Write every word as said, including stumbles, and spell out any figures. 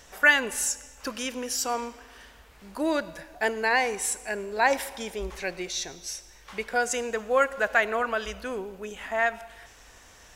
friends to give me some good and nice and life-giving traditions, because in the work that I normally do, we have